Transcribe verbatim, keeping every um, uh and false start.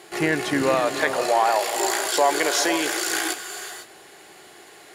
tend to uh, take a while. So I'm gonna see